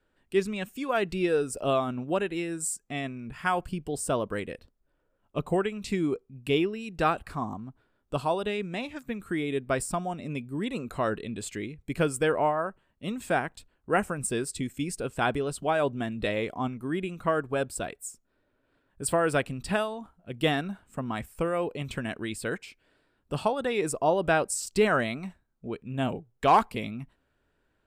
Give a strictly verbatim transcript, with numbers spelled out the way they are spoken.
gives me a few ideas on what it is and how people celebrate it. According to Gaily dot com, the holiday may have been created by someone in the greeting card industry because there are, in fact, references to Feast of Fabulous Wildmen Day on greeting card websites. As far as I can tell, again, from my thorough internet research, the holiday is all about staring, w- no, gawking,